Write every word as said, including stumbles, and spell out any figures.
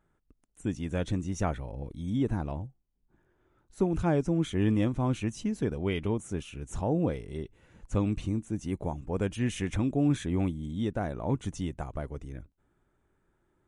自己再趁机下手，以逸待劳。宋太宗时年方十七岁的魏州刺史曹伟，曾凭自己广博的知识，成功使用以逸待劳之计打败过敌人。